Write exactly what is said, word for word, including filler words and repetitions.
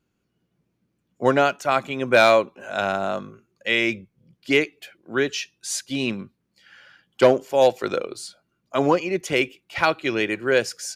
We're not talking about um, a get-rich scheme. Don't fall for those. I want you to take calculated risks.